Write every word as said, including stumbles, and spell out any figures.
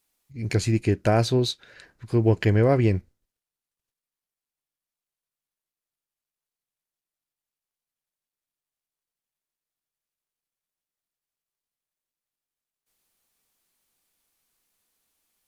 en clasifiquetazos, como que me va bien.